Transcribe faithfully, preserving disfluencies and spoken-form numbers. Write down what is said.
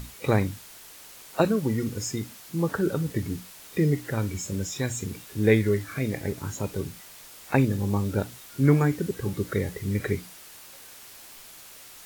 Client: ꯑꯅꯧꯕ ꯌꯨꯝ ꯑꯁꯤ ꯃꯈꯜ ꯑꯃꯠꯇꯒꯤ ꯇꯤꯟ-ꯀꯥꯡꯒꯤ ꯁꯃꯁ꯭ꯌꯥꯁꯤꯡ ꯂꯩꯔꯣꯏ ꯍꯥꯏꯅ ꯑꯩ ꯑꯥꯁꯥ ꯇꯧꯏ꯫ ꯑꯩꯅ ꯃꯃꯥꯡꯗ ꯅꯨꯡꯉꯥꯏꯇꯕ ꯊꯧꯗꯣꯛ ꯀꯌꯥ ꯊꯦꯡꯅꯈ꯭ꯔꯦ꯫